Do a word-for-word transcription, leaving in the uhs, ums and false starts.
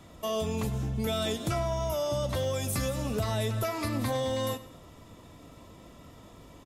Ngài lo bồi dưỡng lại tâm hồn.